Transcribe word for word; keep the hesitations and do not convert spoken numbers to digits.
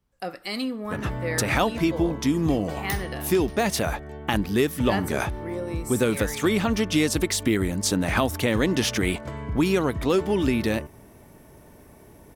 Of any one of their to help people, people do more, Canada, feel better, and live longer. Really With over three hundred years of experience in the healthcare industry, we are a global leader